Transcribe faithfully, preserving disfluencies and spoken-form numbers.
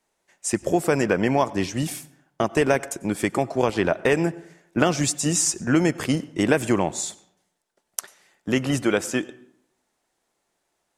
C'est profaner la mémoire des Juifs. Un tel acte ne fait qu'encourager la haine, l'injustice, le mépris et la violence. L'Église de la C...